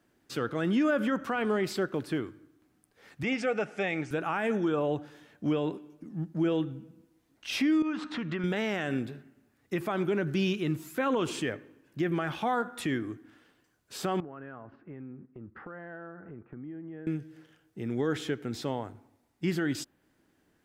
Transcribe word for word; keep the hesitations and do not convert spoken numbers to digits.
circle, and you have your primary circle too. These are the things that I will, will, will choose to demand if I'm going to be in fellowship, give my heart to someone else in, in prayer, in communion, in worship, and so on. These are